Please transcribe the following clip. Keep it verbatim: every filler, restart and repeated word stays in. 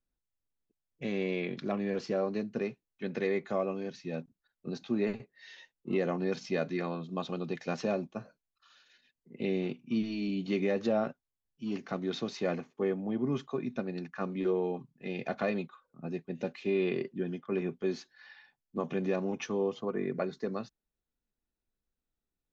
Eh, la universidad donde entré, yo entré becado a la universidad donde estudié y era una universidad, digamos, más o menos de clase alta. Eh, y llegué allá y el cambio social fue muy brusco y también el cambio eh, académico. Haz de cuenta que yo en mi colegio pues no aprendía mucho sobre varios temas